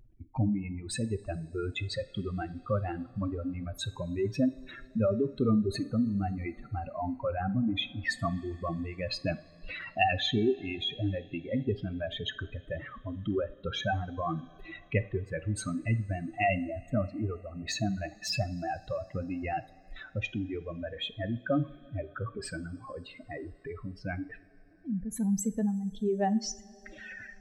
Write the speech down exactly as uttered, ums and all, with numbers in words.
Comenius Egyetem Bölcsészettudományi Karán magyar-német szakon végzett, de a doktoranduszi tanulmányait már Ankarában és Isztambulban végezte. Első és eddig egyetlen verses kötete a Duett a sárban. kétezer-huszonegyben elnyerte az Irodalmi Szemle Szemmel tartva díját. A stúdióban Veres Erika. Erika, köszönöm, hogy eljöttél hozzánk. Köszönöm szépen a meghívást.